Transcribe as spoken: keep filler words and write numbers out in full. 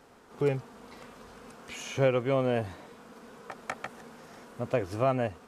byłem przerobione na tak zwane